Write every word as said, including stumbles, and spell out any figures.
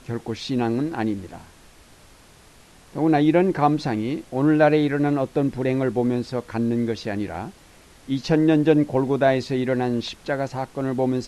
결코 신앙은 아닙니다. 더구나 이런 감상이 오늘날에 일어난 어떤 불행을 보면서 갖는 것이 아니라 이천 년 전 골고다에서 일어난 십자가 사건을 보면서